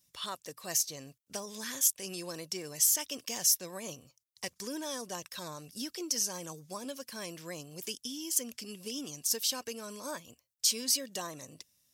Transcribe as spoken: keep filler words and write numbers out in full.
Pop the question, the last thing you want to do is second-guess the ring. At Blue Nile dot com, you can design a one-of-a-kind ring with the ease and convenience of shopping online. Choose your diamond